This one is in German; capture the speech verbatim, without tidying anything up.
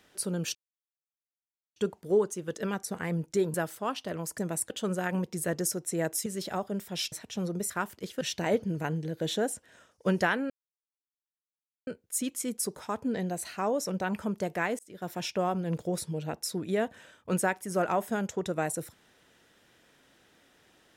zu einem Stück Brot, sie wird immer zu einem Ding. Dieser Vorstellungskind, was schon sagen mit dieser Dissoziation, sich auch in Versch- hat schon so ein bisschen Kraft, ich würde Gestaltenwandlerisches. Und dann zieht sie zu Cotton in das Haus und dann kommt der Geist ihrer verstorbenen Großmutter zu ihr und sagt, sie soll aufhören, tote weiße Frauen